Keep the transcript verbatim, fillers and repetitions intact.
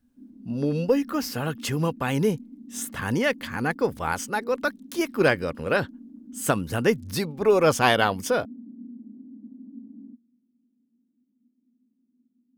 मुम्बईको सडक छेउमा पाइने स्थानीय खानाको वासनाको त के कुरा गर्नु र, सम्झँदै जिब्रो रसाएर आउँछ।